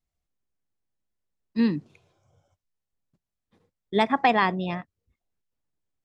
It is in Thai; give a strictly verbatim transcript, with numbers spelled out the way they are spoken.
อืมและถ้าไปร้านเนี้ย